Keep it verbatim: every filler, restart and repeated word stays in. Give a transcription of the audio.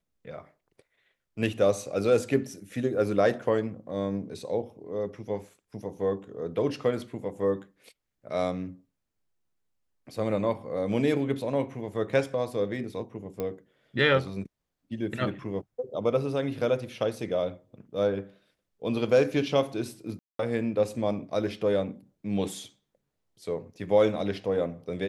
Ja, nicht das. Also es gibt viele, also Litecoin ähm, ist auch äh, Proof of, Proof of Work, äh, Dogecoin ist Proof of Work. Ähm, Was haben wir da noch? Äh, Monero gibt es auch noch, Proof of Work. Casper hast du erwähnt, ist auch Proof of Work. Ja, Also ja, sind viele, viele genau. Proof of Work. Aber das ist eigentlich relativ scheißegal, weil unsere Weltwirtschaft ist dahin, dass man alle steuern muss. So, die wollen alle steuern. Dann werden